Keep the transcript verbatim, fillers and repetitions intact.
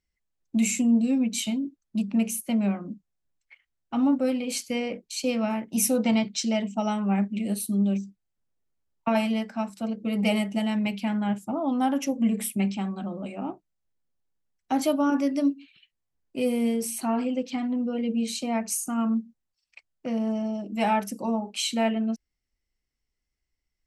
düşündüğüm için gitmek istemiyorum. Ama böyle işte şey var, I S O denetçileri falan var biliyorsundur. Aylık, haftalık böyle denetlenen mekanlar falan. Onlar da çok lüks mekanlar oluyor. Acaba dedim e, sahilde kendim böyle bir şey açsam e, ve artık o kişilerle